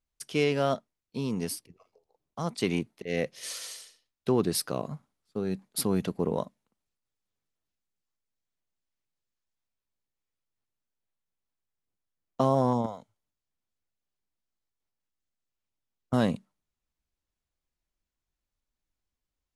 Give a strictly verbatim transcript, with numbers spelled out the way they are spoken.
系がいいんですけど、アーチェリーってどうですか？そういう、そういうところは。ああ、はい。